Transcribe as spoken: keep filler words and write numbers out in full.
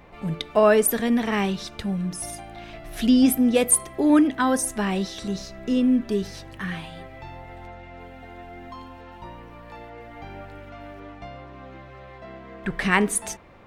und äußeren Reichtums fließen jetzt unausweichlich in dich ein. Du kannst